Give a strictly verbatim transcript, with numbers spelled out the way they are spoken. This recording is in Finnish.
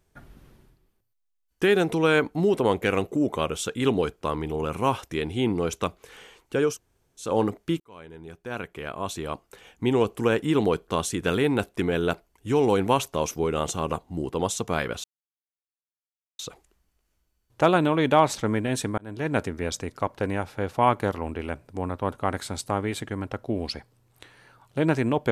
Teidän tulee muutaman kerran kuukaudessa ilmoittaa minulle rahtien hinnoista, ja jos se on pikainen ja tärkeä asia, minulle tulee ilmoittaa siitä lennättimellä, jolloin vastaus voidaan saada muutamassa päivässä. Tällainen oli Dahlströmin ensimmäinen lennätinviesti kapteeni F. Fagerlundille vuonna tuhatkahdeksansataaviisikymmentäkuusi. Lennätin nopeus